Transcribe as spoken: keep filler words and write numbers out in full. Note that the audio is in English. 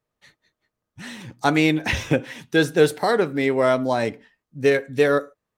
I mean, there's there's part of me where I'm like, there there